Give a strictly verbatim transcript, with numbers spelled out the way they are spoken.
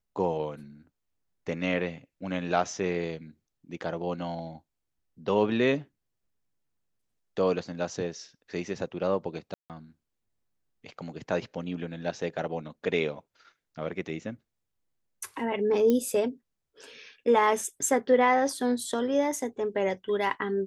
con tener un enlace de carbono doble. Todos los enlaces, se dice saturado porque está, es como que está disponible un enlace de carbono, creo. A ver qué te dicen. A ver, me dice, las saturadas son sólidas a temperatura ambiente.